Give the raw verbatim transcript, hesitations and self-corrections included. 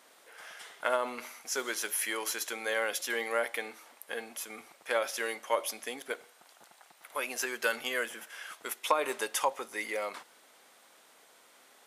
Um, so there's a fuel system there and a steering rack and, and some power steering pipes and things. But what you can see we've done here is we've, we've plated the top of the um,